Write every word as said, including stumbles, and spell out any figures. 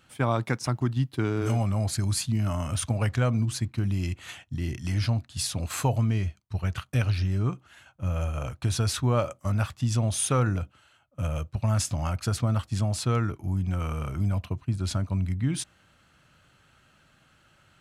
faire quatre cinq audits euh... Non, non, c'est aussi un, ce qu'on réclame, nous, c'est que les, les, les gens qui sont formés pour être R G E, euh, que ça soit un artisan seul, euh, pour l'instant, hein, que ça soit un artisan seul ou une, une entreprise de cinquante gugus,